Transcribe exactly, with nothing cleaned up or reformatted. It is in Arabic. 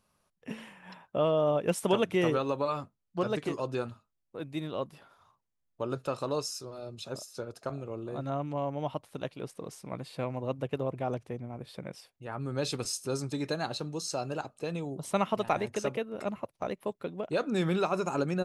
اه يا اسطى، بقول طب لك طب ايه. يلا بقى. بقول لك اديك ايه. القضية انا. اديني القضيه. ولا انت خلاص مش عايز تكمل ولا ايه؟ انا ما- ماما حطت الاكل يا اسطى، بس معلش هقوم اتغدى كده وارجع لك تاني، معلش انا اسف. يا عم ماشي، بس لازم تيجي تاني عشان بص هنلعب تاني و بس انا حاطط يعني عليك كده كده، هكسبك. انا حاطط عليك، فكك بقى. يا ابني مين اللي حاطط على مين؟